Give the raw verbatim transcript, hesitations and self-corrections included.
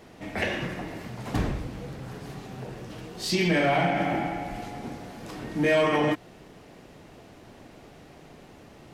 Σήμερα νεονο...